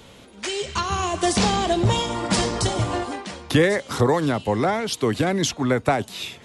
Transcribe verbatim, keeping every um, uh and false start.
Και χρόνια πολλά στο Γιάννη Σκουλετάκη.